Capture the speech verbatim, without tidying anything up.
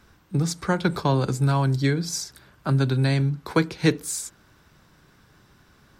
This protocol is now in use under the name Quick Hits.